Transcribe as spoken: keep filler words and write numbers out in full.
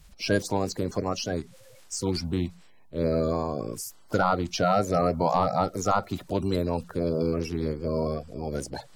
šéf Slovenskej informačnej služby e, strávi čas, alebo a, a za akých podmienok e, žije vo, vo väzbe.